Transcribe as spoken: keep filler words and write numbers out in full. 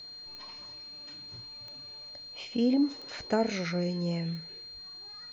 фильм вторжение